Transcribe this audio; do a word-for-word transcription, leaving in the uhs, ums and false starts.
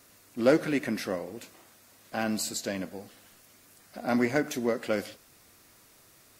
locally controlled and sustainable, and we hope to work closely